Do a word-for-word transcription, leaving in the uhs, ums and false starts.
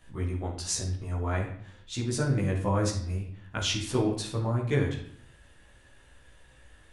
really want to send me away. She was only advising me as she thought for my good.